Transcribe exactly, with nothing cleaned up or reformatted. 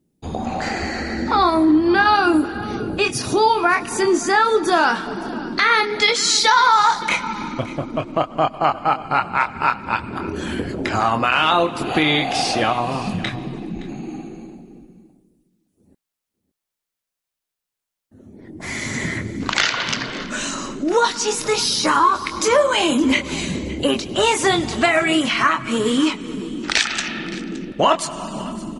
Oh no! It's Horax and Zelda! And a shark! Come out, big shark. What is the shark doing? It isn't very happy. What?